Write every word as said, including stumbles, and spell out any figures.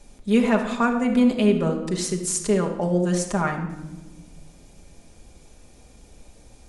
You have hardly been able to sit still all this time.